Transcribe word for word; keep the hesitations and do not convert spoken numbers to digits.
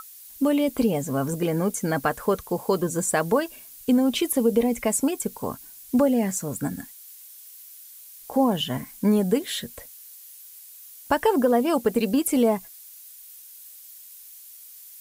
Более трезво взглянуть на подход к уходу за собой и научиться выбирать косметику более осознанно. Кожа не дышит. Пока в голове у потребителя